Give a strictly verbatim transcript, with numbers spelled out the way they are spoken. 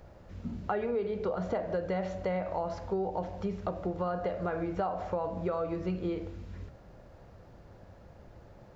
Are you ready to accept the death stare or scowl of disapproval that might result from your using it?